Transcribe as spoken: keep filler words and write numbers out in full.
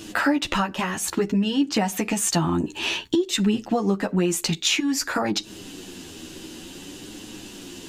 Courage Podcast with me, Jessica Stong. Each week we'll look at ways to choose courage